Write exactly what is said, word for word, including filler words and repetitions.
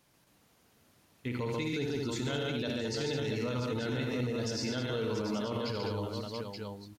El conflicto institucional y las tensiones derivaron finalmente en el asesinato del gobernador Jones.